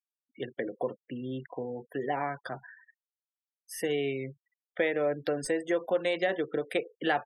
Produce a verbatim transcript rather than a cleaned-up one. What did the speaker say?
el pelo cortico, flaca, sí, pero entonces yo con ella, yo creo que la